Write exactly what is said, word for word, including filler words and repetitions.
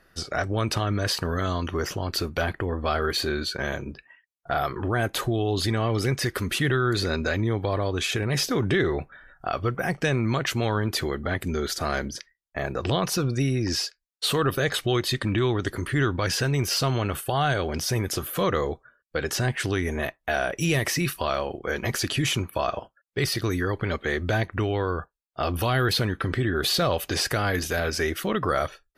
At one time messing around with lots of backdoor viruses and um, rat tools. You know, I was into computers and I knew about all this shit, and I still do. Uh, but back then, much more into it back in those times. And lots of these sort of exploits you can do over the computer by sending someone a file and saying it's a photo, but it's actually an uh, E X E file, an execution file. Basically, you're opening up a backdoor uh, virus on your computer yourself disguised as a photograph.